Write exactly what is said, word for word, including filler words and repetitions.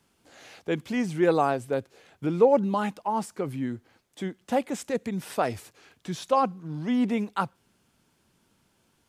then please realize that the Lord might ask of you to take a step in faith, to start reading up